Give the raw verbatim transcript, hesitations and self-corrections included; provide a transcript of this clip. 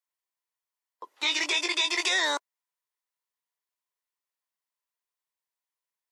Giggity, giggity, giggity, goo.